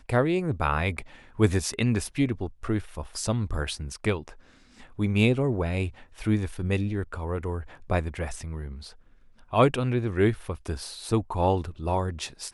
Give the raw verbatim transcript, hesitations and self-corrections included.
Carrying the bag, with its indisputable proof of some person's guilt, we made our way through the familiar corridor by the dressing rooms, out under the roof of the so-called large